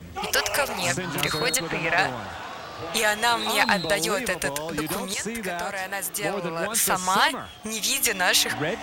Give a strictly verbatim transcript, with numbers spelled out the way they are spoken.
И тут ко мне приходит Ира, и она мне отдает этот документ, который она сделала сама, не видя наших